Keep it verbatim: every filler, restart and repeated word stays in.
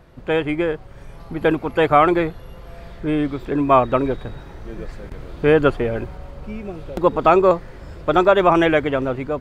ਕੁੱਤੇ ਸੀਗੇ ਵੀ ਤੈਨੂੰ ਕੁੱਤੇ ਖਾਣਗੇ ਵੀ ਤੈਨੂੰ ਮਾਰ ਦੇਣਗੇ ਉੱਥੇ ਫਿਰ ਦੱਸਿਆ ਇਹਨੇ ਕੀ ਮੰਗ ਕੋਈ ਪਤੰਗ ਪਤੰਗਾਂ ਦੇ ਬਹਾਨੇ ਲੈ ਕੇ ਜਾਂਦਾ ਸੀਗਾ।